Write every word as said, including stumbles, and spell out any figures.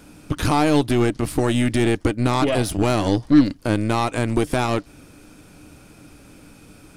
Kyle do it before you did it, but not yeah. as well, mm. and not and without